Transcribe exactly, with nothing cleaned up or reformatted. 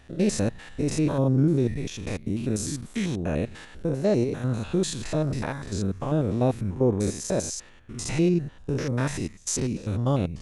Lisa is in our movie because anyway, but they and the host of family actors are loving what it says. It's hate the dramatic state of mind.